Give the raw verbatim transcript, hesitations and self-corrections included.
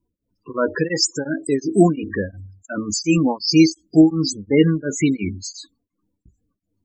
La cresta és única, amb cinc o sis punts ben definits.